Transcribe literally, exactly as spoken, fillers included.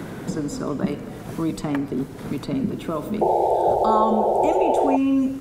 And so they retained the retained the trophy. Um, in between